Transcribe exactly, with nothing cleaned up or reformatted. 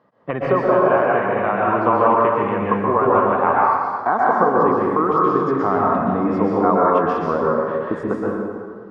And it's so fast acting that I was already kicking in before I left the house. Astepro is a first of its kind nasal allergy spray. It's the